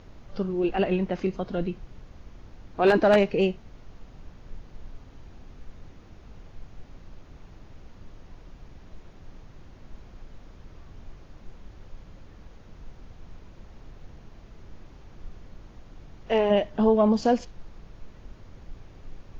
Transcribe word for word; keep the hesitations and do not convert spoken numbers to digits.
والقلق اللي انت فيه الفتره دي، ولا انت رايك ايه؟ آه هو مسلسل